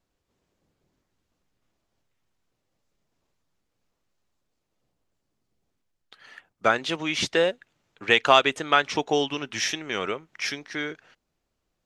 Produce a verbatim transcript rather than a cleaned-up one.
Bence bu işte rekabetin ben çok olduğunu düşünmüyorum. Çünkü